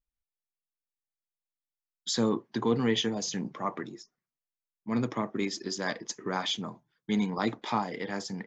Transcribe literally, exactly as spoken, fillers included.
So the golden ratio has certain properties. One of the properties is that it's irrational, meaning like pi, it has an